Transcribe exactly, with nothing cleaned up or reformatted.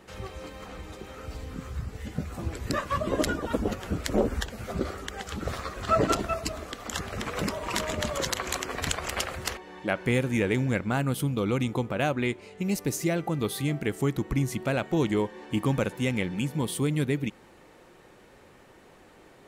La pérdida de un hermano es un dolor incomparable, en especial cuando siempre fue tu principal apoyo y compartían el mismo sueño de brillar.